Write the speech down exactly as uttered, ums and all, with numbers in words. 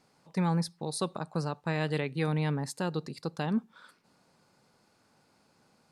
optimálny spôsob, ako zapájať regióny a mestá do týchto tém?